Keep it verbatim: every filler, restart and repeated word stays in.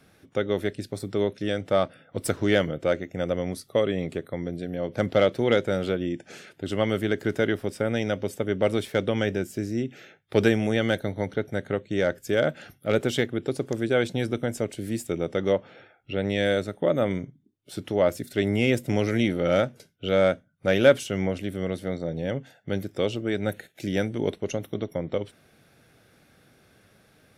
tego, w jaki sposób tego klienta ocechujemy, tak? Jaki nadamy mu scoring, jaką będzie miał temperaturę tenże lead. Także mamy wiele kryteriów oceny i na podstawie bardzo świadomej decyzji podejmujemy jaką konkretne kroki i akcje, ale też jakby to, co powiedziałeś, nie jest do końca oczywiste, dlatego, że nie zakładam sytuacji, w której nie jest możliwe, że najlepszym możliwym rozwiązaniem będzie to, żeby jednak klient był od początku do końca